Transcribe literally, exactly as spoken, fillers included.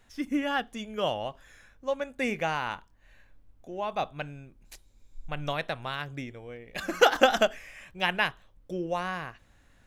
เชี่ยจริงเหรอโรแมนติกอ่ะกูว่าแบบมันมันน้อยแต่มากดีนะเว้ยงั้นน่ะกูว่า